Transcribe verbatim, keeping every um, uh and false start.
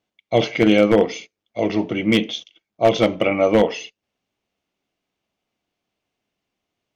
els creadors, els oprimits, els emprenedors.